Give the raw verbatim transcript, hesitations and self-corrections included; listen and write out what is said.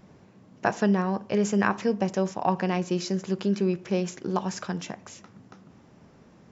but for now it is an uphill battle for organisations looking to replace lost contracts